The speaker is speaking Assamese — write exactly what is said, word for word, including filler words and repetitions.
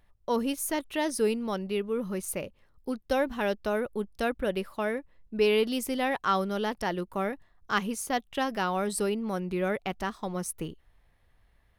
অহিচ্ছাত্ৰা জৈন মন্দিৰবোৰ হৈছে উত্তৰ ভাৰতৰ উত্তৰ প্ৰদেশৰ বেৰেলী জিলাৰ আওনলা তালুকৰ আহিচ্ছাত্ৰা গাঁৱৰ জৈন মন্দিৰৰ এটা সমষ্টি।